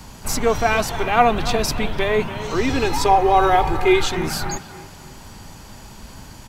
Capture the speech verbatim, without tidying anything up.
To go fast, but out on the Chesapeake Bay or even in saltwater applications,